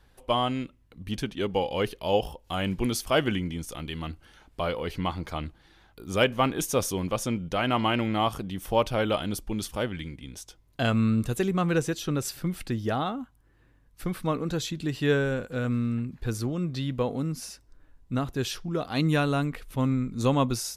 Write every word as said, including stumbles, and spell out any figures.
Bahn bietet ihr bei euch auch einen Bundesfreiwilligendienst an, den man bei euch machen kann. Seit wann ist das so und was sind deiner Meinung nach die Vorteile eines Bundesfreiwilligendienstes? Ähm, tatsächlich machen wir das jetzt schon das fünfte Jahr. Fünfmal unterschiedliche ähm, Personen, die bei uns nach der Schule ein Jahr lang von Sommer bis